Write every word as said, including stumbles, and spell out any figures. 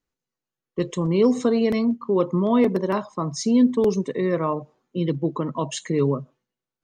De toanielferiening koe it moaie bedrach fan tsien tûzen euro yn de boeken opskriuwe.